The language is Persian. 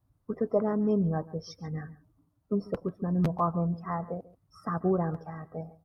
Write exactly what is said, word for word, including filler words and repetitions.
بوتو دلم نمیاد بشکنم. اون سکوت منو مقاوم کرده، صبورم کرده.